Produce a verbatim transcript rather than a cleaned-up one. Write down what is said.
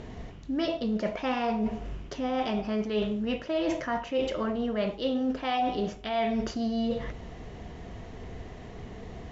Made in Japan. Care and handling. Replace cartridge only when ink tank is empty.